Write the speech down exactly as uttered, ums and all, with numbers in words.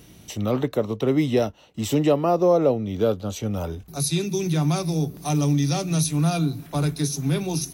Nacional Ricardo Trevilla hizo un llamado a la unidad nacional. Haciendo un llamado a la unidad nacional para que sumemos